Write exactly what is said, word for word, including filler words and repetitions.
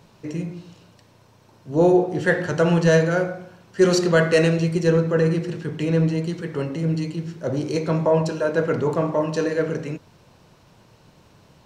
थी वो इफ़ेक्ट ख़त्म हो जाएगा, फिर उसके बाद टेन एम जी की ज़रूरत पड़ेगी, फिर फिफ्टीन एम जी की, फिर ट्वेंटी एम जी की। अभी एक कंपाउंड चल रहा था, फिर दो कंपाउंड चलेगा, फिर तीन